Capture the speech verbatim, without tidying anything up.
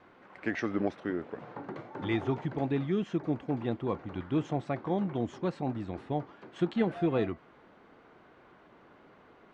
quelque chose de monstrueux, quoi. Les occupants des lieux se compteront bientôt à plus de deux cent cinquante, dont soixante-dix enfants, ce qui en ferait le